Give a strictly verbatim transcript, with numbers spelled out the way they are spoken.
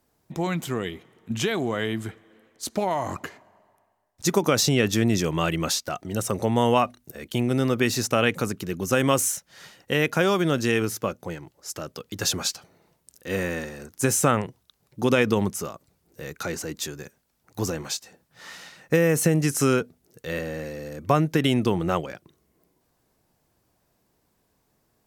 ポイントスリー J-Wave Spark。 時刻は深夜じゅうにじを回りました。皆さんこんばんは。キングヌーのベーシスト新井和樹でございます。えー、火曜日の J-Wave Spark 今夜もスタートいたしました。えー、絶賛ご大ドームツアー、えー、開催中でございまして、えー、先日、えー、バンテリンドーム名古屋